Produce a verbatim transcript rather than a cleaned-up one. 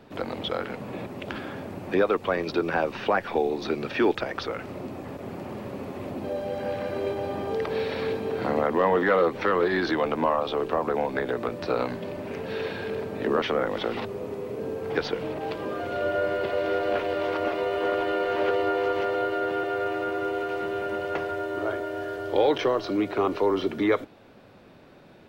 In them, Sergeant. The other planes didn't have flak holes in the fuel tank, sir. All right, well, we've got a fairly easy one tomorrow, so we probably won't need her, but um, you rush it anyway, Sergeant. Yes, sir. Right. All charts and recon photos are to be up.